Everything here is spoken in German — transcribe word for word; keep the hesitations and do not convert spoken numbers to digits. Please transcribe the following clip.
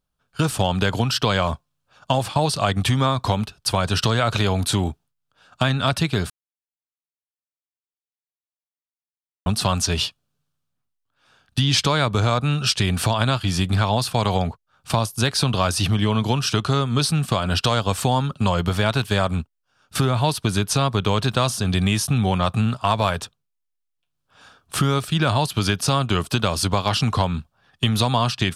Reform der Grundsteuer. Auf Hauseigentümer kommt zweite Steuererklärung zu. Ein Artikel zwanzig. Die Steuerbehörden stehen vor einer riesigen Herausforderung. Fast sechsunddreißig Millionen Grundstücke müssen für eine Steuerreform neu bewertet werden. Für Hausbesitzer bedeutet das in den nächsten Monaten Arbeit. Für viele Hausbesitzer dürfte das überraschend kommen. Im Sommer steht